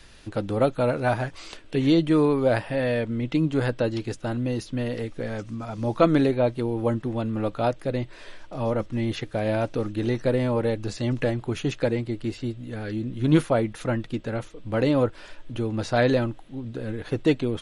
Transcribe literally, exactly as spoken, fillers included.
का दौरा कर रहा है। तो ये जो है मीटिंग जो है ताजिकिस्तान में, इसमें एक मौका मिलेगा कि वो वन टू वन मुलाकात करें और अपनी शिकायत और गिले करें और एट द सेम टाइम कोशिश करें कि किसी यूनिफाइड फ्रंट की तरफ बढ़ें और जो मसाइल हैं उन खित्ते के